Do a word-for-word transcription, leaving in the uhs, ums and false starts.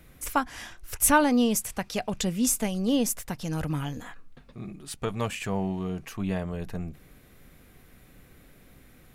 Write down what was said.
wcale nie jest takie oczywiste i nie jest takie normalne. Z pewnością czujemy ten